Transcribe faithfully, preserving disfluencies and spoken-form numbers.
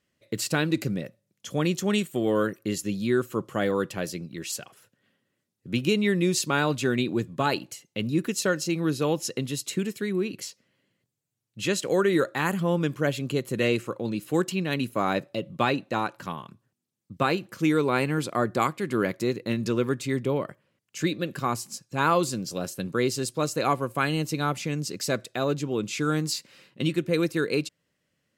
It's time to commit. twenty twenty-four is the year for prioritizing yourself. Begin your new smile journey with Byte, and you could start seeing results in just two to three weeks. Just order your at-home impression kit today for only fourteen ninety-five at byte dot com. Byte clear liners are doctor-directed and delivered to your door. Treatment costs thousands less than braces, plus they offer financing options, accept eligible insurance, and you could pay with your H